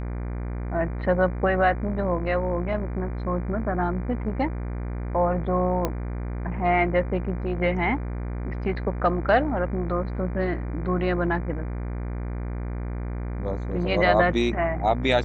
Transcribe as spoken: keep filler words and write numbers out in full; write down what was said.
अच्छा तो अब कोई बात नहीं, जो हो गया वो हो गया, अब इतना सोच मत, आराम से, ठीक है। और जो है जैसे कि चीजें हैं, इस चीज को कम कर और अपने दोस्तों से दूरियां बना के रख। बस तो बस, ये और आप ज्यादा भी अच्छा है। आप भी